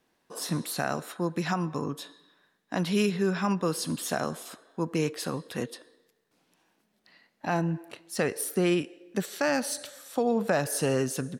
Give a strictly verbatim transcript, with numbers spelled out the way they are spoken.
himself will be humbled, and he who humbles himself will be exalted. Um, so it's the, the first four verses of the